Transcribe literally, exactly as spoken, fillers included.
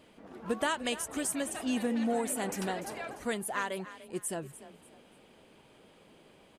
But that makes Christmas even more sentimental, Prince adding, it's a